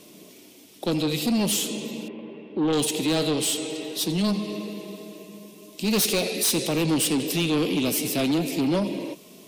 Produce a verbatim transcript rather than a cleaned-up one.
Cuando dijimos los criados, Señor, ¿quieres que separemos el trigo y la cizaña, sí o no?